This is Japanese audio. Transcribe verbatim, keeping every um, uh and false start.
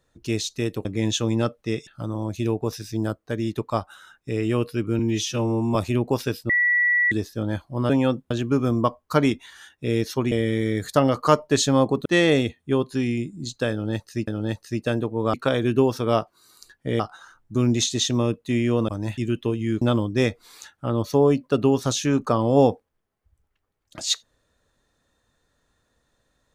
月指定とか減少になって、あの、疲労骨折になったりとか、えー、腰椎分離症も、まあ、疲労骨折のですよね。同じ部分ばっかり、えー、反り、えー、負担がかかってしまうことで、腰椎自体のね、椎体のね、椎体のところが変える動作が、えー、分離してしまうっていうようなね、いるという、なので、あの、そういった動作習慣をしっ